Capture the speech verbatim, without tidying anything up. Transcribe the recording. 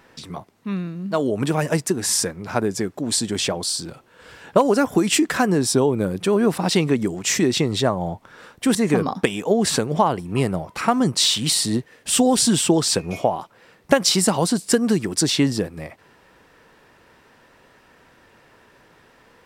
嘛，嗯，那我们就发现，哎，这个神他的这个故事就消失了。然后我再回去看的时候呢，就又发现一个有趣的现象哦，就是这个北欧神话里面哦，他们其实说是说神话，但其实好像是真的有这些人哎。